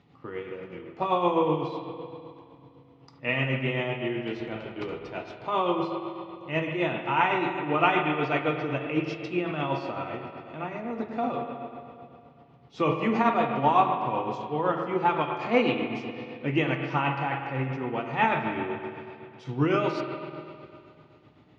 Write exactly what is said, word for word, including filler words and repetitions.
create a new post. And again, you're just going to do a test post. And again, I what I do is I go to the H T M L side and I enter the code. So if you have a blog post or if you have a page, again, a contact page or what have you, it's real.